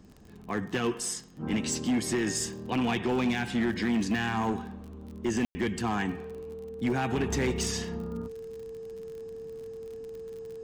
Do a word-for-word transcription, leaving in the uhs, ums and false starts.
our doubts and excuses on why going after your dreams now isn't a good time. You have what it takes.